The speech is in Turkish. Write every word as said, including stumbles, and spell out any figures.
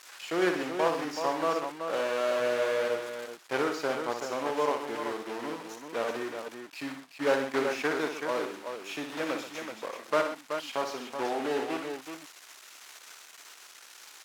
şöyle diyeyim, bazı insanlar ee, terör sempatizanı olarak görüyordu onu. Yani, ki, ki yani görüşleri de bir şey diyemez. Ben, ben şahsen doğulu oldum.